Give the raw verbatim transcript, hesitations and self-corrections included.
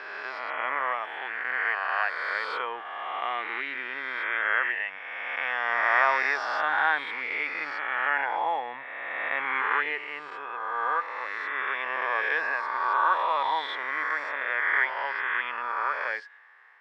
I'm around. Alright, so uh, we do everything. And how it is, sometimes we take things from home and we bring it into the workplace. We bring it into our business. We're all at home, so let me bring some of that great culture, bring it into the workplace.